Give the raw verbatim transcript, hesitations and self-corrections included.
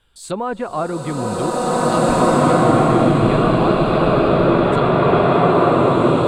సమాజ ఆరోగ్యం ముందు